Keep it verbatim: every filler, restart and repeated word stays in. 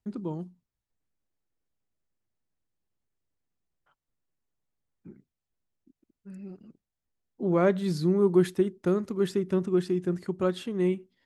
Muito bom. O Hades um eu gostei tanto, gostei tanto, gostei tanto que eu platinei.